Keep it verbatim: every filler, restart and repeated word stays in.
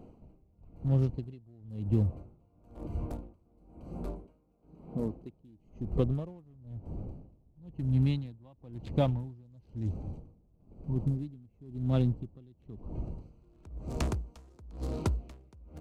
Может, и грибов найдем. Вот такие чуть-чуть подмороженные. Но тем не менее два полячка мы уже нашли. Вот мы видим еще один маленький полячок.